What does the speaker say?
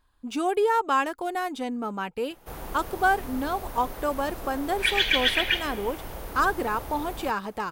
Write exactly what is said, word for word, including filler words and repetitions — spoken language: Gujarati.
જોડિયા બાળકોના જન્મ માટે અકબર નવ ઓક્ટોબર પંદરસો ચોસઠના રોજ આગરા પહોંચ્યા હતા.